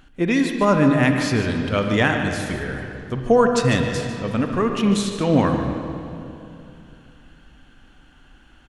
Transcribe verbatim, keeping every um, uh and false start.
It is but an accident of the atmosphere, the portent of an approaching storm.